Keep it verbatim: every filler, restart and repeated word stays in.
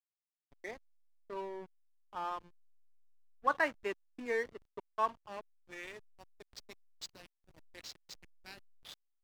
Okay. So, um, what I did here is to come up with a like pessimistic values.